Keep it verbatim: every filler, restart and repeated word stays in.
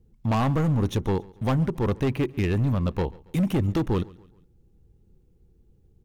മാമ്പഴം മുറിച്ചപ്പോ വണ്ട് പുറത്തേക്ക് ഇഴഞ്ഞു വന്നപ്പോ എനിക്ക് എന്തോ പോലെ.